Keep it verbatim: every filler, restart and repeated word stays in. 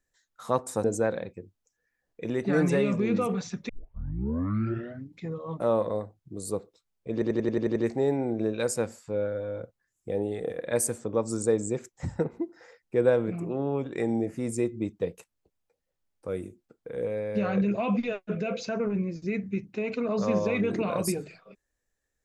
خطفة زرقا كده، الاتنين يعني هي زي بيضة ال بس بت كده آه. اه اه بالظبط. ال- ال- ال- ال- الاتنين للأسف، آه، يعني آسف في اللفظ زي الزفت كده آه. بتقول إن في زيت بيتاكل. طيب يعني اه الأبيض ده بسبب إن الزيت بيتاكل، قصدي إزاي آه، بيطلع أبيض للأسف. يعني.